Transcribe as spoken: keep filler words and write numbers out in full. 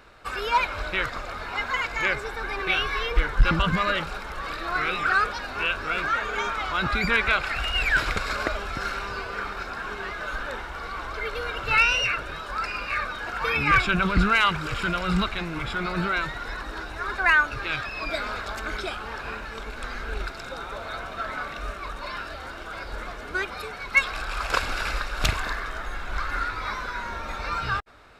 See it? Here. Here. Here. Here. Step off my leg. Ready? Yeah, ready? One, two, three, go. Can we do it again? Let's do it again. Make sure no one's around. Make sure no one's looking. Make sure no one's around. No one's around. Yeah. Okay. One, two, three.